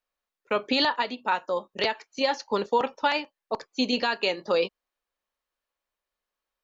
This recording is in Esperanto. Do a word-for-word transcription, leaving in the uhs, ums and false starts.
Propila adipato reakcias kun fortaj oksidigagentoj.